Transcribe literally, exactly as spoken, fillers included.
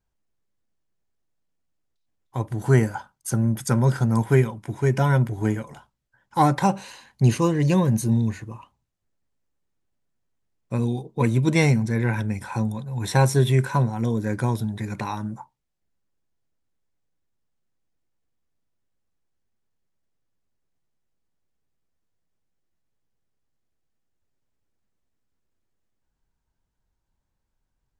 哦，不会的，怎么怎么可能会有？不会，当然不会有了。啊，它，你说的是英文字幕是吧？呃，我我一部电影在这儿还没看过呢，我下次去看完了，我再告诉你这个答案吧。